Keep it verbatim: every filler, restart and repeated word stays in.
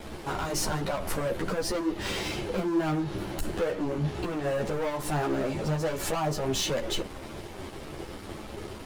I signed up for it because in in um, Britain, you know, the royal family, as I say, flies on shit.